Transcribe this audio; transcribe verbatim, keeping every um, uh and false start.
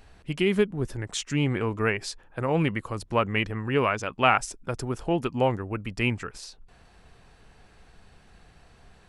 He gave it with an extreme ill grace, and only because blood made him realize at last that to withhold it longer would be dangerous.